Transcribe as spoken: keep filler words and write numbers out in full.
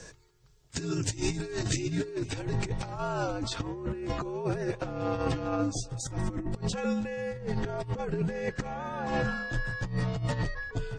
दिल धीरे धीरे धड़के आज होने को है आस, सफर चलने का पढ़ने का